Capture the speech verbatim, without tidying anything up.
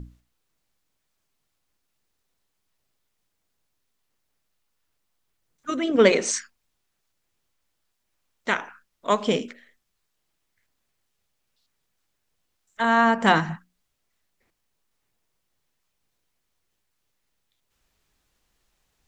Tudo em inglês. Tá, ok. Ah, tá.